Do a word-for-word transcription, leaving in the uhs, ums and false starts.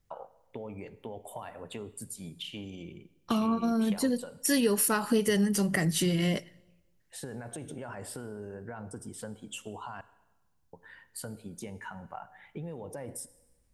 多远多快，我就自己去去哦，就是调整。自由发挥的那种感觉。是，那最主要还是让自己身体出汗，身体健康吧。因为我在